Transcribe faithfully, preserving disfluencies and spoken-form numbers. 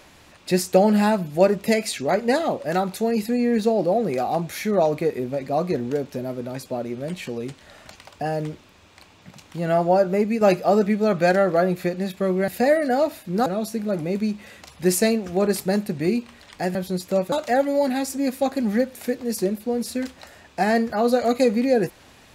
just don't have what it takes right now. And I'm twenty-three years old only. I'm sure I'll get I'll get ripped and have a nice body eventually. And you know what? Maybe like other people are better at writing fitness programs. Fair enough. No, I was thinking like maybe this ain't what it's meant to be. And some stuff. Not everyone has to be a fucking ripped fitness influencer. And I was like, okay, video edit.